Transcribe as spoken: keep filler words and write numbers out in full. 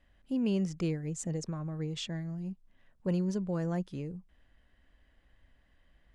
"He means dearie," said his mama reassuringly, "when he was a boy like you."